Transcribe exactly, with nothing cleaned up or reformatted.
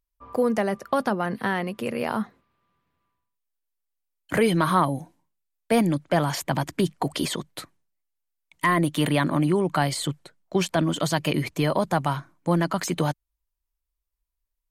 Kuuntelet Otavan äänikirjaa. Ryhmä Hau. Pennut pelastavat pikkukisut. Äänikirjan on julkaissut kustannusosakeyhtiö Otava vuonna kaksituhatta.